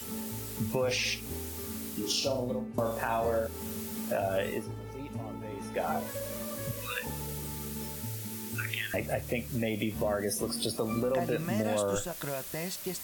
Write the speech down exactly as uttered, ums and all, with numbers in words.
Bush is shown a little more power, uh, is an elite on-base guy. But again, I, I think maybe Vargas looks just a little bit more